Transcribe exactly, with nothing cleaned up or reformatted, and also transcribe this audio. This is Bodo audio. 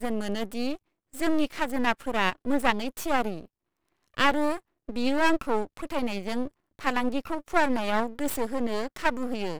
जों मोनो दि जोंनि खाजोनाफोरा मोजाङै थियारि आरो बियो आंखौ फोथायनायजों फालांगिखौ फुवारनायाव गोसो होनो खाबु होयो।